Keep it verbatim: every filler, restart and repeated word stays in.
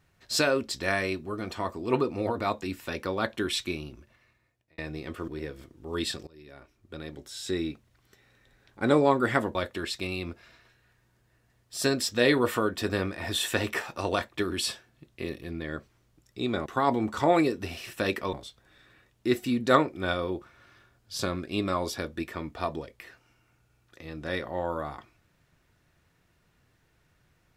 So today we're going to talk a little bit more about the fake elector scheme and the information we have recently uh, been able to see. I no longer have an elector scheme since they referred to them as fake electors in, in their email. Problem calling it the fake emails. If you don't know, some emails have become public, and they are uh,